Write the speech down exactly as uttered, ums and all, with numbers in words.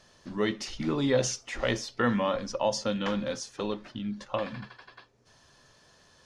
"Reutealis trisperma" is also known as Philippine tongue.